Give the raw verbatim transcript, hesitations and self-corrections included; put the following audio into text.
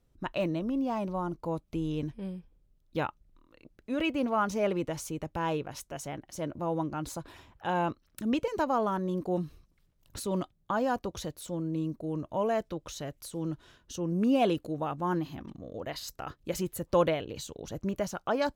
mä ennemmin jäin vaan kotiin mm. ja yritin vaan selvitä siitä päivästä sen, sen vauvan kanssa. Ää, miten tavallaan niin kuin sun ajatukset, sun niin kuin oletukset, sun, sun mielikuva vanhemmuudesta ja sitten se todellisuus, että mitä sä ajat,